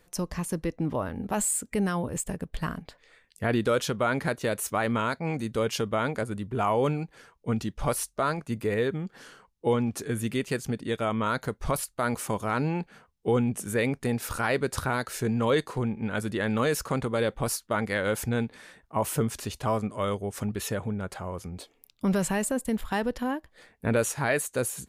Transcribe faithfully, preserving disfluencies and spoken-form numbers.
zur Kasse bitten wollen. Was genau ist da geplant? Ja, die Deutsche Bank hat ja zwei Marken, die Deutsche Bank, also die blauen, und die Postbank, die gelben. Und sie geht jetzt mit ihrer Marke Postbank voran und senkt den Freibetrag für Neukunden, also die ein neues Konto bei der Postbank eröffnen, auf fünfzigtausend Euro von bisher hunderttausend. Und was heißt das, den Freibetrag? Na, das heißt, dass